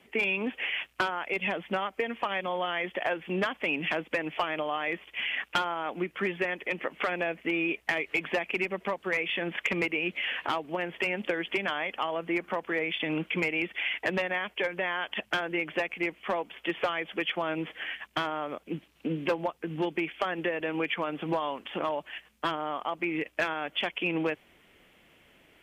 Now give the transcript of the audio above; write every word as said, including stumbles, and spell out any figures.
things. Uh, it has not been finalized, as nothing has been finalized. Uh, we present in front of the uh, Executive Appropriations Committee uh, Wednesday and Thursday night, all of the appropriation committees, and then after that, uh, the Executive Probes decides which ones uh, the, will be funded and which ones won't. So uh, I'll be uh, checking with